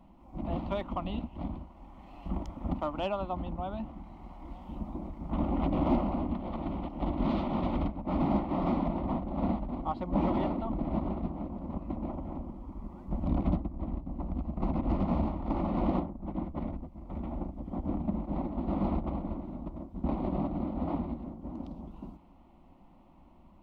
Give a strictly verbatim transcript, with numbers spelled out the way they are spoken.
Esto es Conil, febrero de dos mil nueve. Hace mucho viento.